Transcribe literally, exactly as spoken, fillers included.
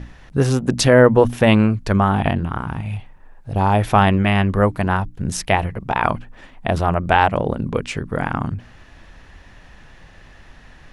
This is the terrible thing to mine eye, that I find man broken up and scattered about, as on a battle and butcher ground.